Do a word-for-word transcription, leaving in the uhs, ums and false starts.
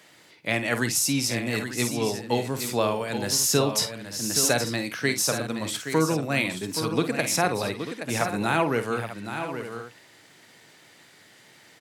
And every season, and every it, season it will it, overflow, it and, will the silt and the silt and the sediment, it creates some of the most fertile land. And so look at that satellite. So you have the Nile River. You have the Nile River.